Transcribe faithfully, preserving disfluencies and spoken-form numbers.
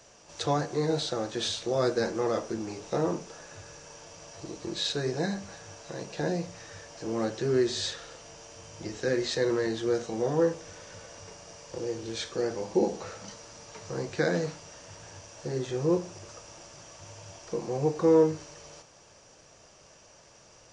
tight now, so I just slide that knot up with my thumb. You can see that. Okay, and what I do is your thirty centimeters worth of line, and then just grab a hook. Okay, there's your hook. Put my hook on.